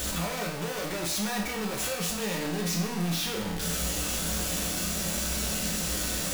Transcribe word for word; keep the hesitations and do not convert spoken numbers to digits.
Oh, boy, got smack into the first man. This movie shouldn't.